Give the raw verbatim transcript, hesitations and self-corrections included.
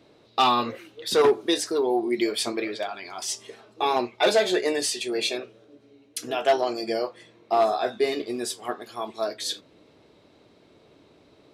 Um, so basically what would we do if somebody was outing us? Um, I was actually in this situation not that long ago. Uh, I've been in this apartment complex